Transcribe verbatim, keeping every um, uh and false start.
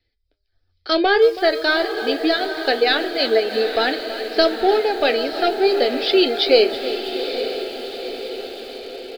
અમારી સરકાર દિવ્યાંગ કલ્યાણને લઈને પણ સંપૂર્ણપણે સંવેદનશીલ છે.